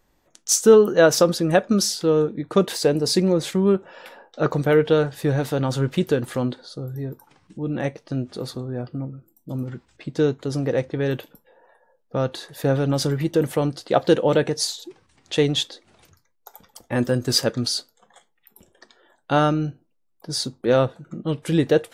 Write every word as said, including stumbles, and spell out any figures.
still uh, something happens, so you could send a signal through a comparator if you have another repeater in front, so you wouldn't act, and also yeah, no, normal repeater doesn't get activated. But if you have another repeater in front, the update order gets changed, and then this happens. Um, this is yeah, not really that